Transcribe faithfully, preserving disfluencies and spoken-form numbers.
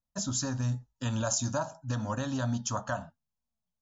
su sede en la ciudad de Morelia, Michoacán.